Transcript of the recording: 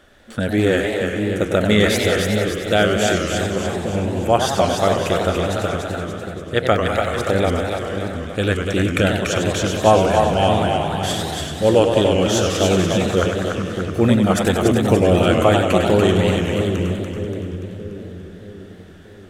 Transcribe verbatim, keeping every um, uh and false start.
Ne vie tätä miestä täysin. On vastaan kaikkea tällaista epämääräistä elämää. Elettiin ikään kuin sellaisessa vallan maailmassa. Olotiloissa, jossa oli niin kuningasten kukkoloilla ja kaikki toimii.